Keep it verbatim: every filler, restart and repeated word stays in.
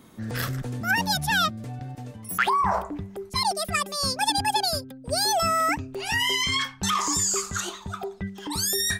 More trap! Sorry, guess what me? Bujami, bujami! Yellow!